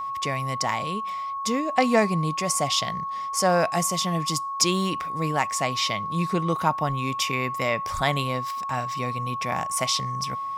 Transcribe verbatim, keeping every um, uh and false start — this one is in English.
during the day, do a yoga nidra session. So a session of just deep relaxation. You could look up on YouTube. There are plenty of, of yoga nidra sessions